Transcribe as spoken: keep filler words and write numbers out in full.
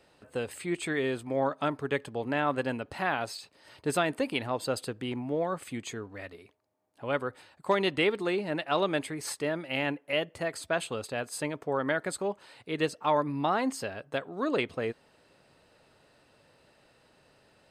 The future is more unpredictable now than in the past. Design thinking helps us to be more future ready. However, according to David Lee, an elementary STEM and EdTech specialist at Singapore American School, it is our mindset that really plays